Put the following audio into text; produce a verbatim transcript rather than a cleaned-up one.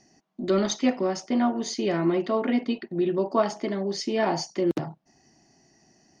Donostiako Aste Nagusia amaitu aurretik Bilboko Aste Nagusia hasten da.